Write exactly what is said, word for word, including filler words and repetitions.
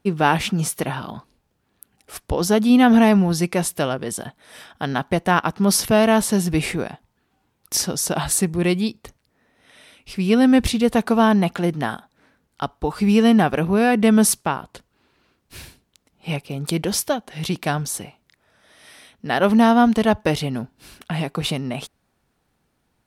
i vášní strhal. V pozadí nám hraje muzika z televize a napjatá atmosféra se zvyšuje. Co se asi bude dít? Chvíli mi přijde taková neklidná a po chvíli navrhuje, jdeme spát. Jak jen tě dostat, říkám si. Narovnávám teda peřinu a jakože nechci.